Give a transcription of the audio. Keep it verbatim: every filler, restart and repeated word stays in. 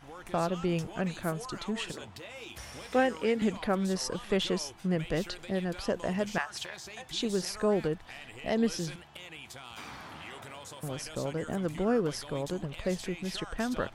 thought of being unconstitutional. But in had come this officious limpet and upset the headmaster. She was scolded, and Missus was scolded, and the boy was scolded and placed with Mister Pembroke.